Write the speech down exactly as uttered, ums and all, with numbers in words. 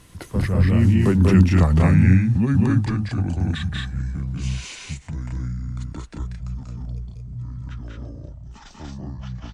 Twarzami będzie taniej, no i będziecie rodzić z